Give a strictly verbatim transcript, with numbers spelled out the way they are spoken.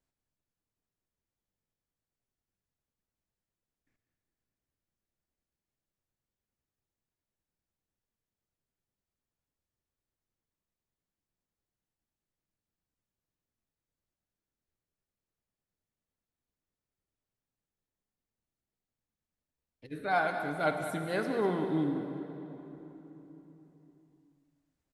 Exato, exato. Se mesmo o,